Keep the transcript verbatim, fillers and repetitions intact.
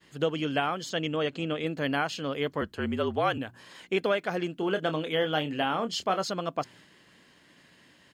F W Lounge sa Ninoy Aquino International Airport Terminal one. Ito ay kahalintulad ng mga airline lounge para sa mga pas-